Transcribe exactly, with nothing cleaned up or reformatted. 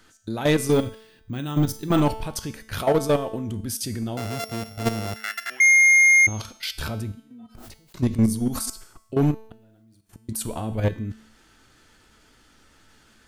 leise. Mein Name ist immer noch Patrick Krauser und du bist hier genau richtig, wenn du nach Strategien, nach Techniken suchst, um an deiner Misophonie zu arbeiten.